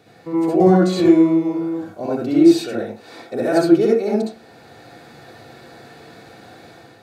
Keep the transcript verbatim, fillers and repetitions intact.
four two on the D string. And as we get in